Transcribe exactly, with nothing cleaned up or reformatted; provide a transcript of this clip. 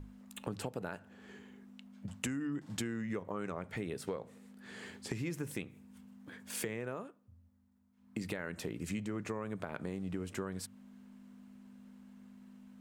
On top of that, do do your own I P as well. So here's the thing. Fan art is guaranteed. If you do a drawing of Batman, you do a drawing of